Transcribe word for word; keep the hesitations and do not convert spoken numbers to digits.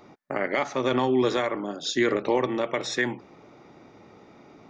Agafa de nou les armes i retorna per sempre.